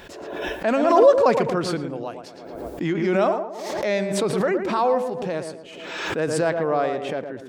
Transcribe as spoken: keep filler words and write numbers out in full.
And I'm going to look like a person in the light. You, you know? And so it's a very powerful passage, that Zechariah chapter three.